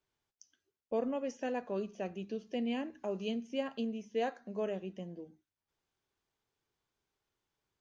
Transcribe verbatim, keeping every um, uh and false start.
Porno bezalako hitzak dituztenean, audientzia indizeak gora egiten du.